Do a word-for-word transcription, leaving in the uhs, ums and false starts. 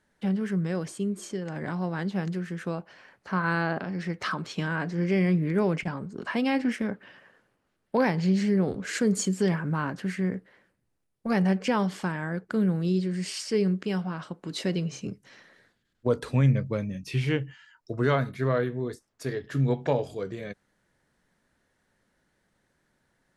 全就是没有心气了，然后完全就是说他就是躺平啊，就是任人鱼肉这样子。他应该就是我感觉是一种顺其自然吧，就是我感觉他这样反而更容易就是适应变化和不确定性。我同意你的观点。其实我不知道你知不知道一部这个中国爆火电影